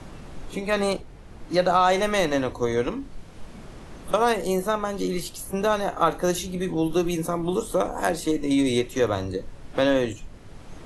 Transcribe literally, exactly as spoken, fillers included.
Çünkü hani ya da aileme en öne koyuyorum. Sonra insan bence ilişkisinde hani arkadaşı gibi bulduğu bir insan bulursa her şey de iyi, yetiyor bence. Ben öyle